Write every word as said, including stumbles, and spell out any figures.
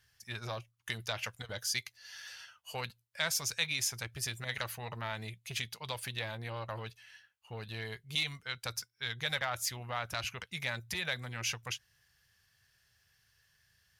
ez a könyvtár csak növekszik, hogy ezt az egészet egy picit megreformálni, kicsit odafigyelni arra, hogy, hogy game, tehát generációváltáskor igen, tényleg nagyon sok most